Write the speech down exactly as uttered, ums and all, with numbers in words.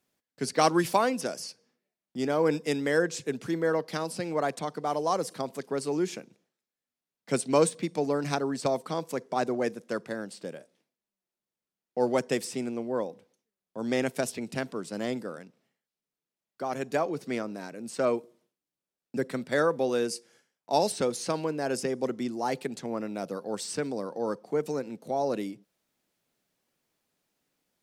because God refines us. You know, in, in marriage, in premarital counseling, what I talk about a lot is conflict resolution, because most people learn how to resolve conflict by the way that their parents did it, or what they've seen in the world, or manifesting tempers and anger. And God had dealt with me on that. And so the comparable is also someone that is able to be likened to one another, or similar, or equivalent in quality